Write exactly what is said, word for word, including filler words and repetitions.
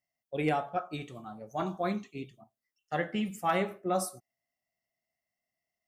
और ये आपका एट वन आ गया, one point eight one. Thirty five plus